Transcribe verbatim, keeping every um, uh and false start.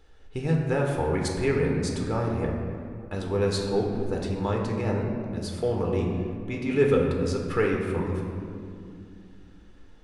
He had therefore experience to guide him, as well as hope that he might again, as formerly, be delivered as a prey from the